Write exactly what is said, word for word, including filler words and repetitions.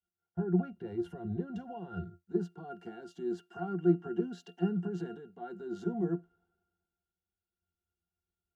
Heard weekdays from noon to one, this podcast is proudly produced and presented by the Zoomer